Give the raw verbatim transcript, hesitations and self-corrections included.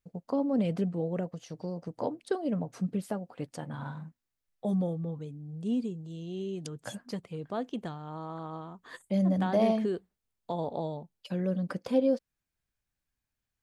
그 껌은 애들 먹으라고 주고 그 껌종이를 막 분필 싸고 그랬잖아. 어머, 어머, 웬일이니? 너 진짜 대박이다. 나는 그랬는데 그, 어, 어, 결론은 그 테리오